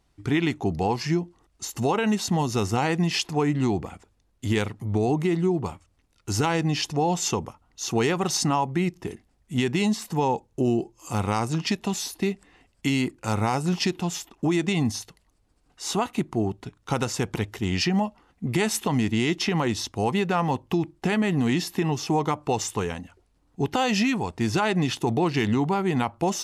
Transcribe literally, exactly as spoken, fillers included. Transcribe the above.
priliku Božju, stvoreni smo za zajedništvo i ljubav, jer Bog je ljubav, zajedništvo osoba, svojevrsna obitelj, jedinstvo u različitosti i različitost u jedinstvu. Svaki put kada se prekrižimo, gestom i riječima ispovjedamo tu temeljnu istinu svoga postojanja. U taj život i zajedništvo Božje ljubavi na